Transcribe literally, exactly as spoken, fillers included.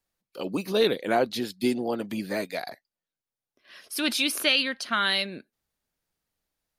a week later, and I just didn't want to be that guy. So would you say your time